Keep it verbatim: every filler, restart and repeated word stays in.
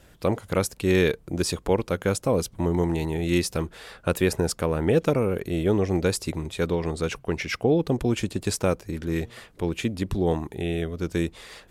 Там как раз-таки до сих пор так и осталось, по моему мнению. Есть там отвесная скала метр, и ее нужно достигнуть. Я должен закончить школу, там получить аттестат или получить диплом. И вот этой